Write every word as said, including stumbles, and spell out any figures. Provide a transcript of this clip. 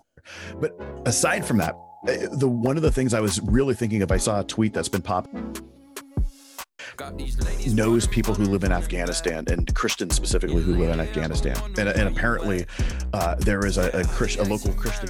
But aside from that, the one of the things I was really thinking of, I saw a tweet that's been popping, knows people who live in Afghanistan, and Christians specifically who live in Afghanistan. And, and apparently uh, there is a, a, Christ, a local Christian